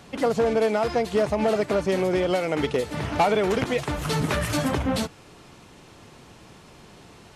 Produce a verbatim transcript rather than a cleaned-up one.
ಕೆಲಸವೆಂದರೆ ನಾಲ್ಕಂಕಿಯ ಸಂಬಳದ ಕೆಲಸ ಎನ್ನುವುದು ಎಲ್ಲರ ನಂಬಿಕೆ. ಆದರೆ ಉಡುಪಿ